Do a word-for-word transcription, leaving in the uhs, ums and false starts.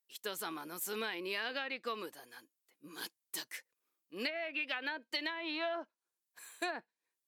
人様の住まいに上がり込むだなんて、まったく礼儀がなってないよ。